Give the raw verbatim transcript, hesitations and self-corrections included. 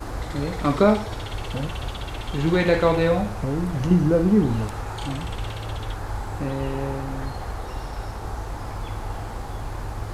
Oui. Encore? Oui. Jouer de l'accordéon? Oui, je lis de la blues. Oui. Et...